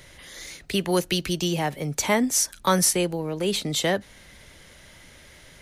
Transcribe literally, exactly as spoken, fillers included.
People with B P D have intense, unstable relationships.